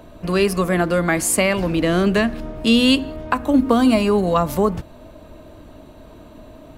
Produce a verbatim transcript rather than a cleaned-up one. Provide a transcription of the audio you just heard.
do ex-governador Marcelo Miranda, e acompanha aí o avô